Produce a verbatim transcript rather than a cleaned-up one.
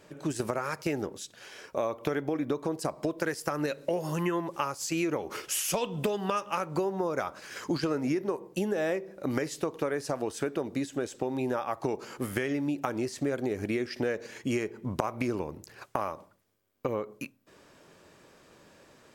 takú zvrátenosť, ktoré boli dokonca potrestané ohňom a sírou. Sodoma a Gomora. Už len jedno iné mesto, ktoré sa vo Svetom písme spomína ako veľmi a nesmierne hriešne, je Babylon. A